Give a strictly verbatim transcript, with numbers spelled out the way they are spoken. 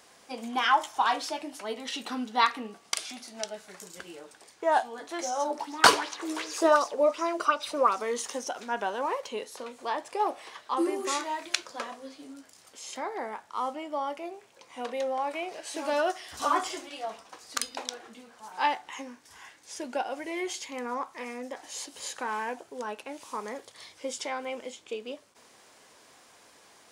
And now, five seconds later, she comes back and shoots another freaking video. Yeah. So let's just, go. Come on, let's go. So, we're playing Cops and Robbers because my brother wanted to. So, let's go. I'll Ooh, be should I do a collab with you? Sure. I'll be vlogging. He'll be vlogging. So, no, go. Watch the video. So, we can do a collab. Alright, hang on. So, go over to his channel and subscribe, like, and comment. His channel name is J B